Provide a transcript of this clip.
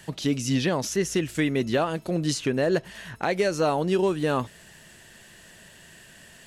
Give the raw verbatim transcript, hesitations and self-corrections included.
qui exigeait un cessez-le-feu immédiat, inconditionnel à Gaza. On y revient.